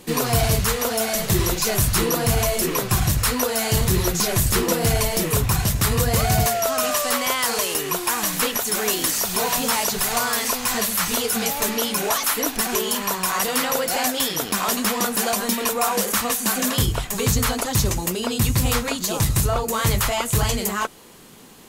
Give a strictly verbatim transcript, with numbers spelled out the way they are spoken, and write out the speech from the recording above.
Do it, do it, do it, just do it. Do it, do it, just do it. Do it. Homie, finale, uh, victory. Hope you had your fun, cause this beat is meant for me. What sympathy? I don't know what that means. Only ones loving Monroe is closest to me. Vision's untouchable, meaning you can't reach it. Slow winding, fast lane, and hop.